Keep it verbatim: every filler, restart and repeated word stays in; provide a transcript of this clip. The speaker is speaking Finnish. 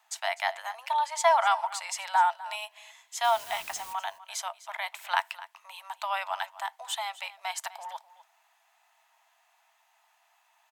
käytetään, minkälaisia seuraamuksia sillä on, niin se on ehkä semmoinen iso red flag, mihin mä toivon, että useampi meistä kuluttaa.